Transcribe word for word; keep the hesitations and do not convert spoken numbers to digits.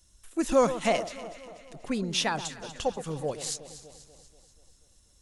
With her head, the Queen shouted at the top of her voice,